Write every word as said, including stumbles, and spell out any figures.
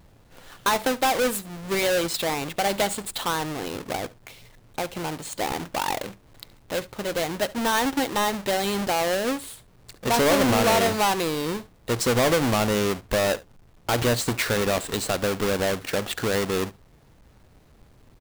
I thought that was really strange, but I guess it's timely. Like, I can understand why they've put it in. But nine point nine billion dollars? It's a lot of money. lot of money. It's a lot of money, but I guess the trade-off is that there'll be a lot of jobs created.